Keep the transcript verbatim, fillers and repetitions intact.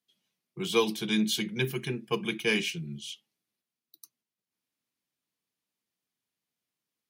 resulted in significant publications.